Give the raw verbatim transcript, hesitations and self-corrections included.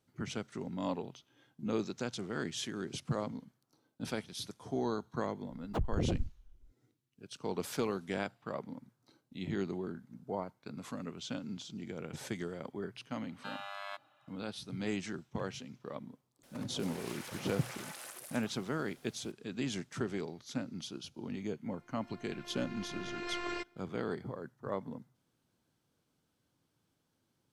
perceptual models know that that's a very serious problem. In fact, it's the core problem in parsing. It's called a filler gap problem. You hear the word what in the front of a sentence, and you got to figure out where it's coming from. Well, that's the major parsing problem, and similarly perceptual. And it's a very, it's a, these are trivial sentences, but when you get more complicated sentences, it's a very hard problem.